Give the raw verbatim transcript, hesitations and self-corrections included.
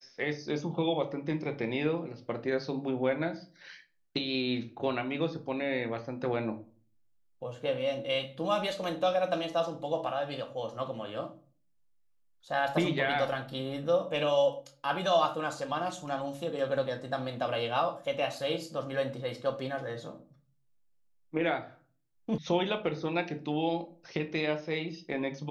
Es, es un juego bastante entretenido, las partidas son muy buenas y con amigos se pone bastante bueno. Pues qué bien. Eh, tú me habías comentado que ahora también estabas un poco parado de videojuegos, ¿no? Como yo. O sea, estás Sí, un poquito ya, tranquilito, pero ha habido hace unas semanas un anuncio que yo creo que a ti también te habrá llegado, G T A seis dos mil veintiséis. ¿Qué opinas de eso? mira, soy la persona que tuvo G T A seis en Xbox